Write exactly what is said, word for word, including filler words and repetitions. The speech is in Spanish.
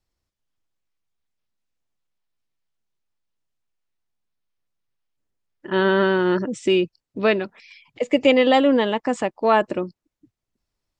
Ah, sí. Bueno, es que tiene la luna en la casa cuatro.